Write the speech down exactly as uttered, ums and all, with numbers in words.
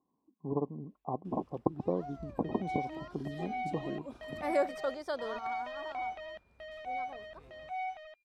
wurden Addis Abeba wegen technischer Probleme überholt. 아, 여기 저기서 놀아.